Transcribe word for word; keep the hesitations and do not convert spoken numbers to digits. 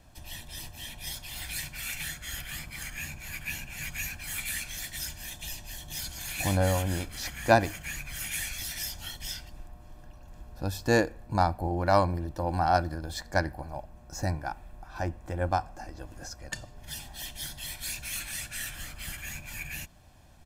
このようにしっかり、そしてまあこう裏を見ると、まあ、ある程度しっかりこの線が入ってれば大丈夫ですけれど。